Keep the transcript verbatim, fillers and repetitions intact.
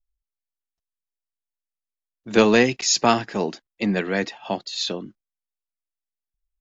The lake sparkled in the red-hot sun.